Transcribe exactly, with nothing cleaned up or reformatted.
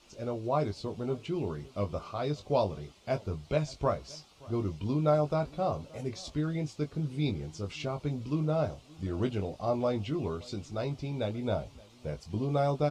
and a wide assortment of jewelry of the highest quality at the best price. Go to Blue Nile dot com and experience the convenience of shopping Blue Nile, the original online jeweler since nineteen ninety-nine. That's Blue Nile dot com.